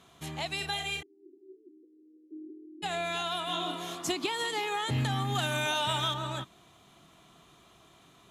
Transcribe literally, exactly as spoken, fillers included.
Everybody, girl, together they run the world.